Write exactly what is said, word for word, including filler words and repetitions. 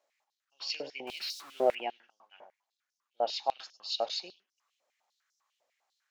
Els seus diners no havien faltat. L'esforç del soci